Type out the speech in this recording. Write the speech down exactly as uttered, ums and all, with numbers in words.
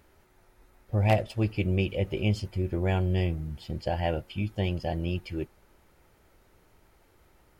Perhaps we could meet at the Institute around noon, since I have a few things I need to attend.